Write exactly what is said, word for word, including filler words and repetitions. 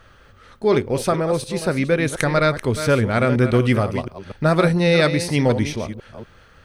Kvôli osamelosti sa vyberie s kamarátkou Sally na rande do divadla. Navrhne jej, aby s ním odišla.